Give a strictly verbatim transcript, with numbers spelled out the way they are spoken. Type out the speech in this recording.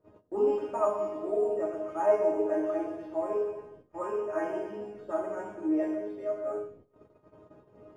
Unmittelbar der Vertreibung sein fremdes Volk folgt einige im Zusammenhang bemerkenswerter.